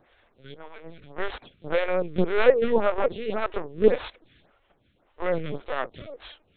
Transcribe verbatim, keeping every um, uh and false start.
risk, the, the way you have what he had to risk wearing those dog tags.